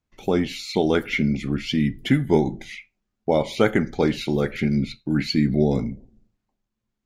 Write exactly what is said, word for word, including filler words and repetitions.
place selections receive two votes, while second place selections receive one.